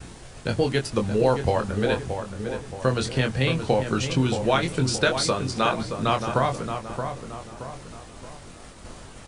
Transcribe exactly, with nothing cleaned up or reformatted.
Now we'll get to the more part in a minute. From his campaign coffers to his wife and stepsons, not not for profit.